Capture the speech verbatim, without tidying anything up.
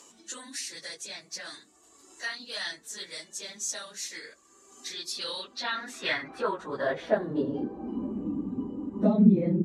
忠实的见证，甘愿自人间消逝，只求彰显救主的圣名。当年